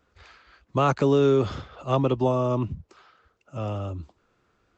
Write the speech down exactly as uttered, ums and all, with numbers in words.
Makalu, Amida Blom, um,